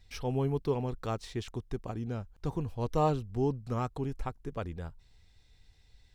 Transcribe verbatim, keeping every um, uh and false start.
সময়মতো আমার কাজ শেষ করতে পারি না, তখন হতাশ বোধ না করে থাকতে পারি না।